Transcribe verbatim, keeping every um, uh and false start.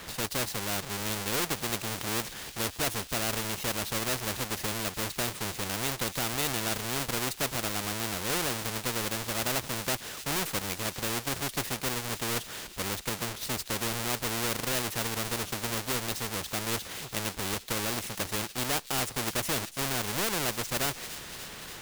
fechas en la reunión de hoy, que tiene que incluir los plazos para reiniciar las obras, la ejecución y la puesta en funcionamiento. También en la reunión prevista para la mañana de hoy, el Ayuntamiento deberá entregar a la Junta un informe que acredite y justifique los motivos por los que el consistorio no ha podido realizar durante los últimos diez meses los cambios en el proyecto, la licitación y la adjudicación. Una reunión en la que estará